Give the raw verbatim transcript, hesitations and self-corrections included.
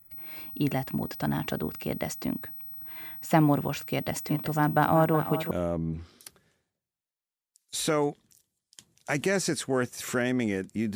életmód tanácsadót kérdeztünk. Szemorvost kérdeztünk továbbá arról, hogy... Um, so, I guess it's worth framing it. You